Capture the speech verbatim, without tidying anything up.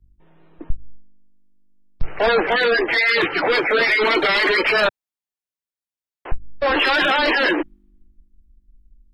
Hold forward, Keys, to quit three eighty-one to hydrant charge. Charge hydrant.